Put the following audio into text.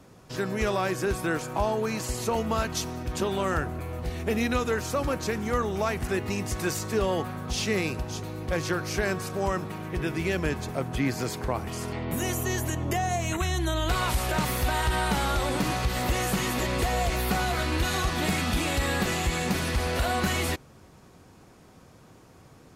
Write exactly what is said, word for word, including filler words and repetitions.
And realizes there's always so much to learn. And you know, there's so much in your life that needs to still change as you're transformed into the image of Jesus Christ. This is the day when the lost are found. This is the day for a new beginning. Amazing.